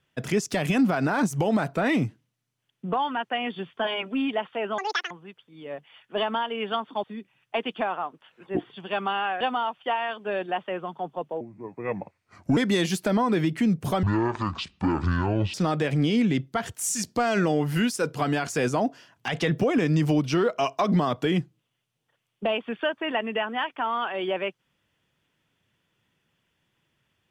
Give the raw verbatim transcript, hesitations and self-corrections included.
Karine Vanasse, bon matin. Bon matin, Justin. Oui, la saison est attendue, puis euh, vraiment, les gens seront plus être écœurantes. Je suis vraiment, vraiment fière de, de la saison qu'on propose. Vraiment. Oui, bien justement, on a vécu une première expérience l'an dernier. Les participants l'ont vu, cette première saison. À quel point le niveau de jeu a augmenté? Bien, c'est ça, tu sais, l'année dernière, quand euh, il y avait